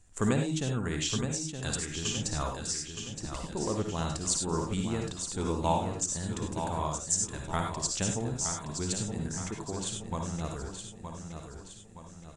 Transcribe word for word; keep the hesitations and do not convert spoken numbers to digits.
For many generations, as tradition tells, the people of Atlantis were obedient to the laws and to the gods, and practiced gentleness and wisdom in their intercourse with one another.